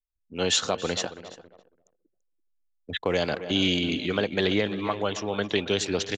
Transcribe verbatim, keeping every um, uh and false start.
No es japonesa, es coreana. Y yo me, me leí el manga en su momento y entonces los tres